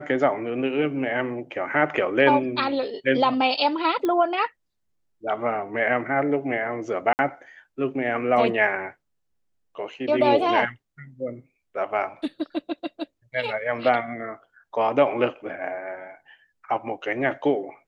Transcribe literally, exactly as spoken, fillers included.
cái giọng nữ nữ mẹ em kiểu hát kiểu Không, lên à lên là mẹ em hát luôn á. Dạ vâng, mẹ em hát lúc mẹ em rửa bát, lúc mẹ em lau Trời, nhà, có khi yêu đi đời ngủ mẹ thế. em hát luôn. Dạ vâng, nên là em đang ờ, có động lực để học một cái nhạc cụ